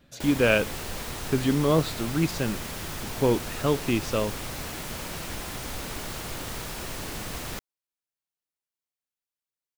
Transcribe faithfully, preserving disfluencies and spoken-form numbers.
ask you that because your most recent, quote, healthy self